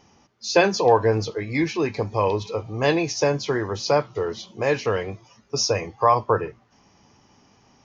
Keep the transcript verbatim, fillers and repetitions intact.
Sense organs are usually composed of many sensory receptors measuring the same property.